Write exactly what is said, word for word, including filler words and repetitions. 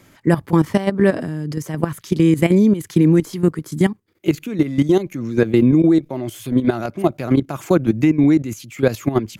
leurs points faibles, euh, de savoir ce qui les anime et ce qui les motive au quotidien. Est-ce que les liens que vous avez noués pendant ce semi-marathon a permis parfois de dénouer des situations un petit